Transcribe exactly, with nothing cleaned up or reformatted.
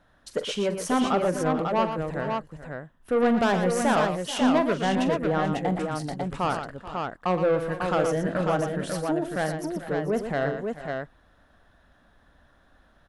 that she had some other girl to walk with her, for when by herself she never ventured beyond the entrance to the park, although if her cousin or one of her school friends could go with her,